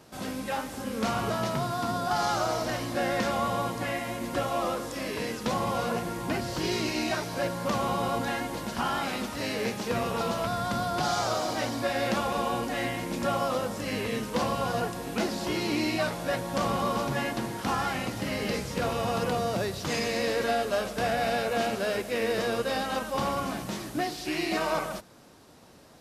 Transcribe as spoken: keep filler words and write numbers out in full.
Mashiach